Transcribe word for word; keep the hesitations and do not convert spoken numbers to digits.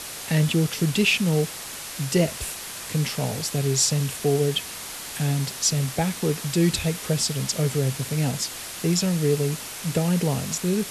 and your traditional depth controls, that is send forward and send backward, do take precedence over everything else. These are really guidelines. They're the